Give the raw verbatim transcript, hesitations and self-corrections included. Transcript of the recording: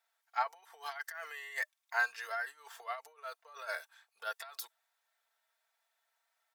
Aboƒo hakami Andrew Ayufo abo le tɔ le gbetadu